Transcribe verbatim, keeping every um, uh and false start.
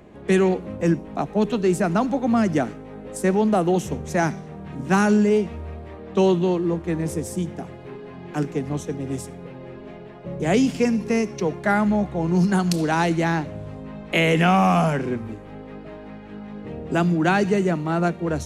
Pero el apóstol te dice, anda un poco más allá, sé bondadoso, o sea, dale todo lo que necesita al que no se merece. Y ahí, gente, chocamos con una muralla enorme, la muralla llamada corazón.